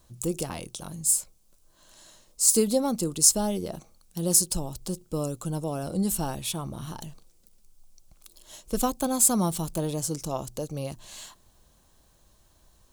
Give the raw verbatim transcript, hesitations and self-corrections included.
The Guidelines. Studien var inte gjord i Sverige, men resultatet bör kunna vara ungefär samma här. Författarna sammanfattade resultatet med